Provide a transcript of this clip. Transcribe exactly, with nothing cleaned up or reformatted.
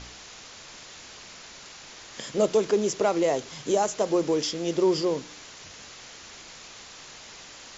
Но только не исправляй, я с тобой больше не дружу.